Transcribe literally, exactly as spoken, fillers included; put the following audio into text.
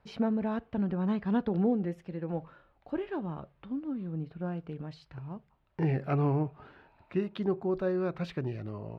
島村あったのではないかなと思うんですけれども、これらはどのように捉えていました？えー、あの景気の後退は確かにあの